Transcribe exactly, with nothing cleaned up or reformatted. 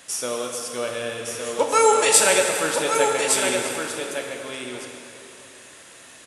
So let's just go ahead. So boom! Should I get the first hit technically? Should I get the first hit technically? He was